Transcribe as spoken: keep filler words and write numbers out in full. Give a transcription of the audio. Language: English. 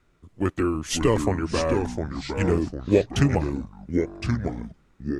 with their stuff on your back, you know, walk two miles. Walk two miles.